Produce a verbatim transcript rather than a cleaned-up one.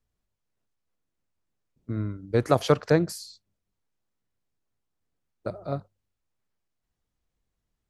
مم. بيطلع في شارك تانكس؟ لا.